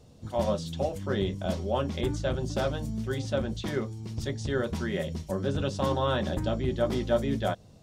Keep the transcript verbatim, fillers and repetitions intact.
Call us toll-free at one eight seven seven, three seven two, six zero three eight or visit us online at w w w dot